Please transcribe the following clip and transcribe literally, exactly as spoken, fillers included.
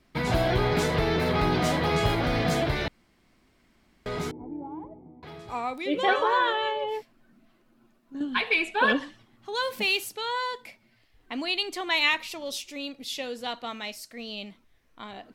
Are we live? Hi Facebook. Hello Facebook. I'm waiting till my actual stream shows up on my screen. Uh,